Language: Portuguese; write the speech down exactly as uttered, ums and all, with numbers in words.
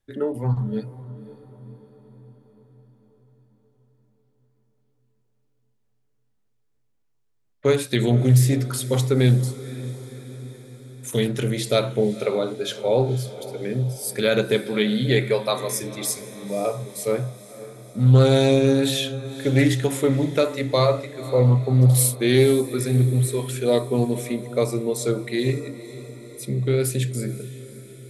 que não vão, não é? Pois, tive um conhecido que supostamente foi entrevistado para um trabalho da escola, supostamente. Se calhar até por aí é que ele estava a sentir-se incomodado, não sei. Mas que diz que ele foi muito antipático, a forma como o recebeu, depois ainda começou a refilar com ele no fim por causa de não sei o quê. Assim, uma coisa assim esquisita.